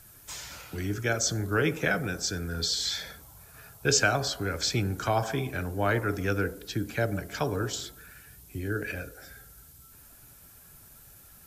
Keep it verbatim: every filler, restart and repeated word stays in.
We've got some gray cabinets in this, this house. We have seen coffee and white are the other two cabinet colors here at